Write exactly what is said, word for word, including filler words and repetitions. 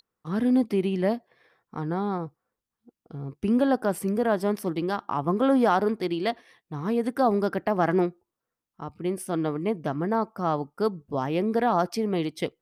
யாருன்னு தெரியல. ஆனா, அ பிங்களக்கா சிங்கராஜான்னு சொல்றீங்க. அவங்களும் யாருன்னு தெரியல. நான் எதுக்கு அவங்க கிட்ட வரணும்? அப்படின்னு சொன்ன உடனே தமன்னா அக்காவுக்கு பயங்கர ஆச்சரியமாயிடுச்சு.